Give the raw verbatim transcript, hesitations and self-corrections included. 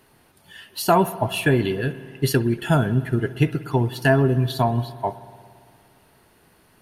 South Australia is a return to the typical sailing songs of